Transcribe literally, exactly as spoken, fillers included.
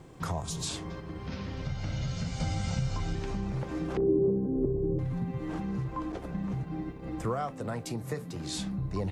Costs. Throughout the nineteen fifties, the